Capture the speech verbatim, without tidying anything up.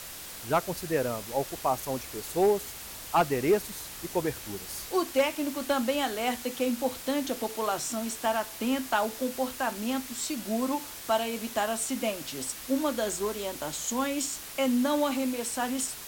já considerando a ocupação de pessoas, adereços e coberturas. O técnico também alerta que é importante a população estar atenta ao comportamento seguro para evitar acidentes. Uma das orientações é não arremessar